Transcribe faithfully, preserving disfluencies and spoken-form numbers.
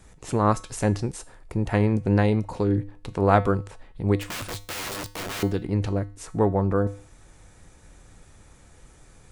This last sentence contained the name clue to the labyrinth in which intellects were wandering.